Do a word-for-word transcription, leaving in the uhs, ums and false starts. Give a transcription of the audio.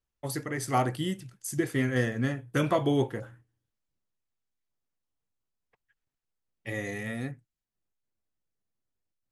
Você para esse lado aqui, tipo, se defende, é, né? Tampa a boca. É,